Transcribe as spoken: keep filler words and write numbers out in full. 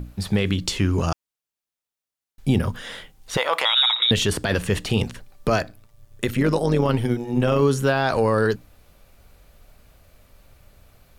maybe to, uh, you know, say, okay, it's just by the fifteenth. But if you're the only one who knows that, or